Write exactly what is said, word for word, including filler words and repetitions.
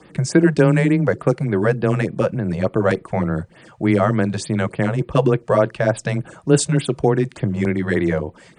Consider donating by clicking the red donate button in the upper right corner. We are Mendocino County Public Broadcasting, listener-supported community radio.